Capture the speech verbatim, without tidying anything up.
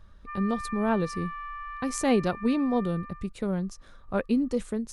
and not morality. I say that we modern Epicureans are indifferent